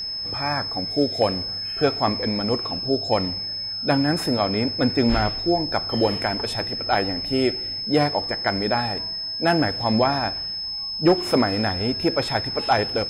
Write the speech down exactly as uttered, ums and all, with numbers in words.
ภาคของผู้คนเพื่อความเป็นมนุษย์ของผู้คนดังนั้นสิ่งเหล่านี้มันจึงมาพ่วงกับกระบวนการประชาธิปไตยอย่างที่แยกออกจากกันไม่ได้นั่นหมายความว่ายุคสมัยไหนที่ประชาธิปไตยเติบ